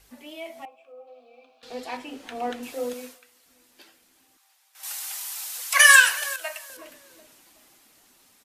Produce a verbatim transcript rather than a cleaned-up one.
Beat it by trolling you. But it's actually hard to troll you.